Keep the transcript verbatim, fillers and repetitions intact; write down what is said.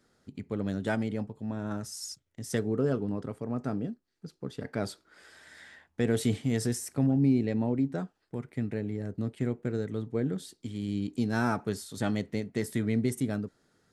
y por lo menos ya me iría un poco más eh, seguro de alguna otra forma también, pues por si acaso. Pero sí, ese es como mi dilema ahorita, porque en realidad no quiero perder los vuelos y, y nada, pues, o sea, me te, te estoy investigando